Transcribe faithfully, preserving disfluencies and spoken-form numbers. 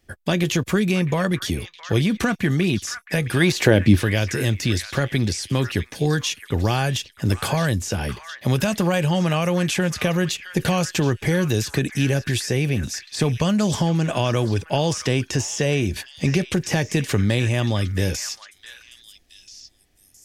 like at your pregame barbecue. While you prep your meats, that grease trap you forgot to empty is prepping to smoke your porch, garage, and the car inside. And without the right home and auto insurance coverage, the cost to repair this could eat up your savings. So bundle home and auto with Allstate to save and get protected from mayhem like this.